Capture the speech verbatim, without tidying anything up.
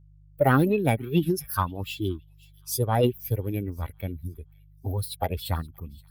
پرانہِ لائبریری ہٕنٛز خاموشی، سوائے پھِرونین ورقن ہٕنٛدِ، اوس پریشان کُن۔